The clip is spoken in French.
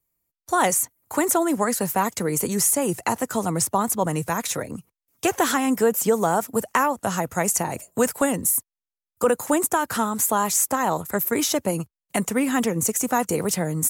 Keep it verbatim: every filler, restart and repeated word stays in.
Plus, Quince only works with factories that use safe, ethical, and responsible manufacturing. Get the high-end goods you'll love without the high price tag with Quince. Go to quince dot com slash style for free shipping and three sixty-five day returns.